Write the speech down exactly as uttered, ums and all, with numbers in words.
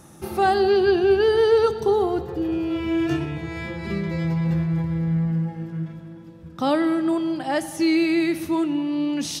فالقطن قرن أسيف